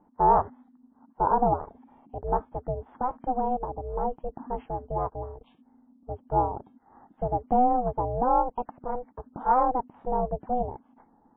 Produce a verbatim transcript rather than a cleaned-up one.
Alas, for otherwise it must have been swept away by the mighty pressure of the avalanche, was broad, so that there was a long expanse of piled-up snow between us,